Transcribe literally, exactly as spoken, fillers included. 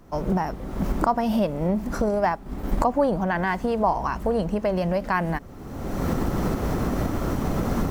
แบบก็ไปเห็นคือแบบก็ผู้หญิงคนนั้นนะที่บอกอ่ะผู้หญิงที่ไปเรียนด้วยกันน่ะ